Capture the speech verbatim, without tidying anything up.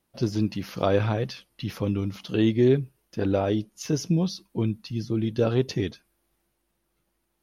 sind die Freiheit, die Vernunftregel, der Laizismus und die Solidarität.